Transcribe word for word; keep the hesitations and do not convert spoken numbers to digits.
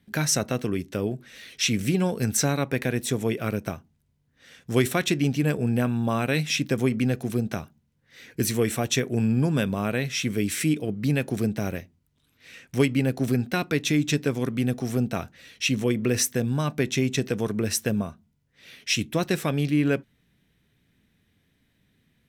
casa tatălui tău și vino în țara pe care ți-o voi arăta. Voi face din tine un neam mare și te voi binecuvânta. Îți voi face un nume mare și vei fi o binecuvântare. Voi binecuvânta pe cei ce te vor binecuvânta și voi blestema pe cei ce te vor blestema. Și toate familiile